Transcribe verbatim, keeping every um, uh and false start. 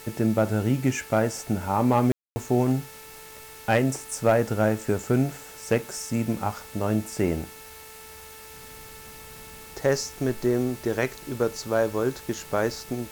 mit dem batteriegespeisten Hama-Mikrofon eins, zwei, drei, vier, fünf, sechs, sieben, acht, neun, zehn. Test mit dem direkt über zwei Volt gespeisten